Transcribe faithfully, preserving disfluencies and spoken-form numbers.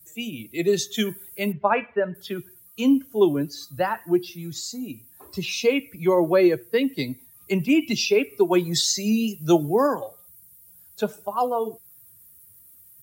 feed. It is to invite them to influence that which you see, to shape your way of thinking, indeed to shape the way you see the world, to follow